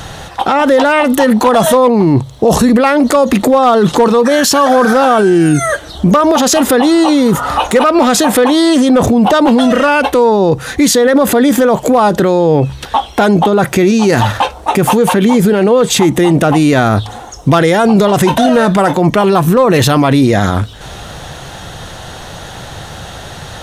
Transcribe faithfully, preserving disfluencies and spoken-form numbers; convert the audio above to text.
Adelante el corazón, ojiblanca o picual, cordobesa o gordal. Vamos a ser feliz, que vamos a ser feliz y nos juntamos un rato y seremos felices los cuatro. Tanto las quería, que fue feliz una noche y treinta días, vareando la aceituna para comprar las flores a María.